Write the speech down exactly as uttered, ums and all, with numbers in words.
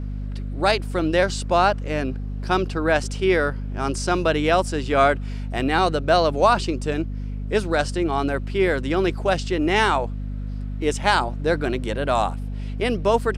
right from their spot and come to rest here on somebody else's yard, and now the Belle of Washington is resting on their pier. The only question now is how they're going to get it off. In Beaufort